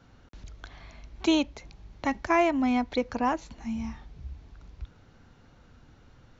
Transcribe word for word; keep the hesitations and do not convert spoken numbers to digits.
ты такая моя прекрасная